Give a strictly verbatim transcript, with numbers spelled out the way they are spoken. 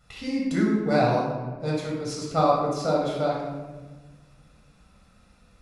"He do well," answered Missus Todd with satisfaction.